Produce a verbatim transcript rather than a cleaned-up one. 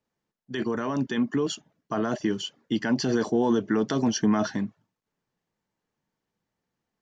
Decoraban templos, palacios y canchas de juego de pelota con su imagen.